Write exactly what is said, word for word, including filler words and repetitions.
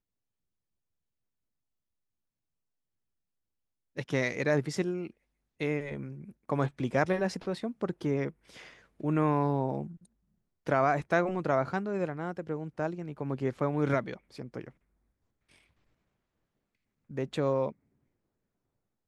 Es que era difícil em, como explicarle la situación porque uno traba- está como trabajando y de la nada te pregunta alguien y como que fue muy rápido, siento yo. De hecho,